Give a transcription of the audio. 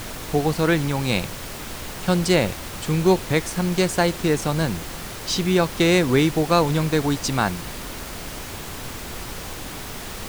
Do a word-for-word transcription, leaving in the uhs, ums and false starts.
보고서를 인용해 현재 중국 백삼 개 사이트에서는 십이억 개의 웨이보가 운영되고 있지만